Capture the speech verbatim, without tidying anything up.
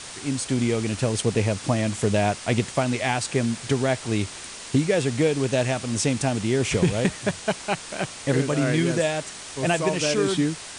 in studio, going to tell us what they have planned for that. I get to finally ask him directly. You guys are good with that happening at the same time at the air show, right? Everybody right, knew yes. that. We'll and I've been assured